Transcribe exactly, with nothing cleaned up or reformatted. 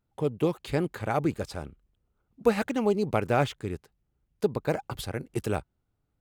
کھۄتہٕ دۄہ کھٮ۪ن خرابٕے گژھان۔ بہٕ ہٮ۪کہٕ نہٕ وۄنۍ یہِ برداشت کٔرتھ تہٕ بہٕ کرٕ افسرن اطلاع۔